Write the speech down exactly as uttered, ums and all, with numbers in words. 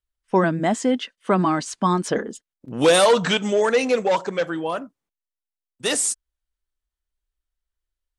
for a message from our sponsors. Well, good morning and welcome, everyone. This